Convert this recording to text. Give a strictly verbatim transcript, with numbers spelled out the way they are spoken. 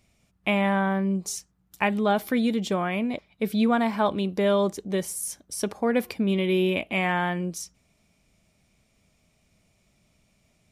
and I'd love for you to join. If you want to help me build this supportive community and